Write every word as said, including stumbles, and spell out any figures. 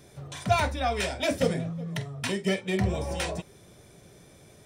Start it away. Listen to me. Me get the no seat.